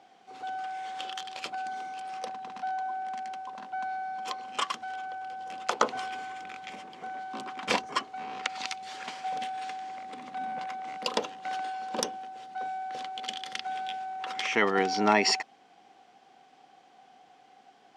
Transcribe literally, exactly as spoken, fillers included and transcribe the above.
Shower is nice.